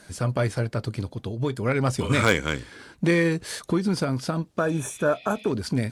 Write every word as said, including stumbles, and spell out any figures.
参拝された時のことを覚えておられますよね。はいはい、で小泉さん参拝した後ですね、